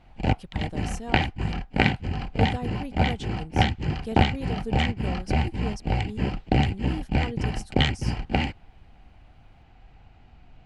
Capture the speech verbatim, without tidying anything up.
Occupy thyself, I beg, with thy Greek regiments, get rid of the Jew girl as quickly as may be, and leave politics to us.